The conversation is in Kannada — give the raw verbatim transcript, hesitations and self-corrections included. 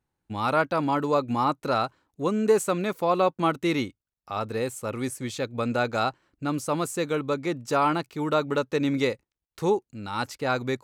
ಮಾರಾಟ ಮಾಡುವಾಗ್ ಮಾತ್ರ ಒಂದೇ ಸಮ್ನೇ ಫಾಲೋ ಅಪ್ ಮಾಡ್ತೀರಿ, ಆದ್ರೆ ಸರ್ವಿಸ್ ವಿಷ್ಯಕ್ ಬಂದಾಗ ನಮ್ ಸಮಸ್ಯೆಗಳ್ ಬಗ್ಗೆ ಜಾಣ ಕಿವುಡಾಗ್ಬಿಡತ್ತೆ ನಿಮ್ಗೆ, ಥು ನಾಚ್ಕೆ ಆಗ್ಬೇಕು.